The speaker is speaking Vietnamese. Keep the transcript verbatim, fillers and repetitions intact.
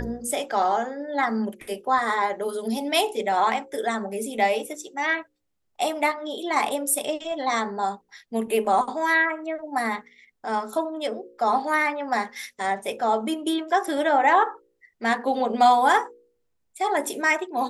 sẽ có làm một cái quà đồ dùng handmade gì đó, em tự làm một cái gì đấy cho chị Mai. Em đang nghĩ là em sẽ làm ờ, một cái bó hoa, nhưng mà ờ, không những có hoa nhưng mà à, sẽ có bim bim các thứ đồ đó, mà cùng một màu á. Chắc là chị Mai thích màu